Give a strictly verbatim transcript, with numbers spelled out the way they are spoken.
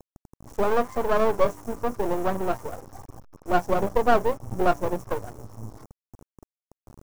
Se han observado dos tipos de lenguas glaciares: glaciares de valle y glaciares pegados.